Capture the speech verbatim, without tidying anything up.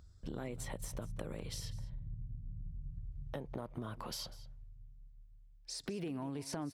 The lights had stopped the race. And not Markus. Speeding only sounds